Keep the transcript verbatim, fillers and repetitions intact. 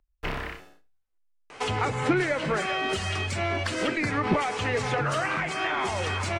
A slavery. We need repatriation right now.